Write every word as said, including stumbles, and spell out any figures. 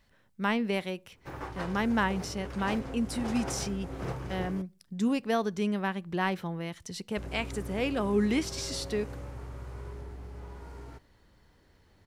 mijn werk, uh, mijn mindset, mijn intuïtie. Um, doe ik wel de dingen waar ik blij van werd. Dus ik heb echt het hele holistische stuk.